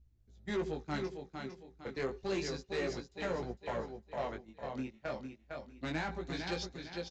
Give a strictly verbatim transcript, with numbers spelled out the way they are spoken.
It's a beautiful country, beautiful country, but there are places there with terrible poverty that need help. When Africa is just, is just